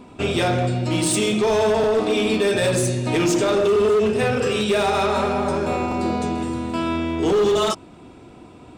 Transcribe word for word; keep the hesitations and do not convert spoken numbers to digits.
Biziko direnez Euskaldun herria.